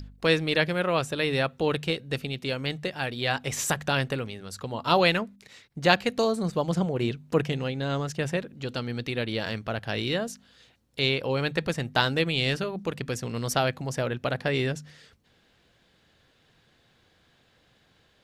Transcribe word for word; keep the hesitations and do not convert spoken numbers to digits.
Pues mira que me robaste la idea porque definitivamente haría exactamente lo mismo. Es como, ah, bueno, ya que todos nos vamos a morir porque no hay nada más que hacer, yo también me tiraría en paracaídas. Eh, obviamente pues en tándem y eso, porque pues uno no sabe cómo se abre el paracaídas.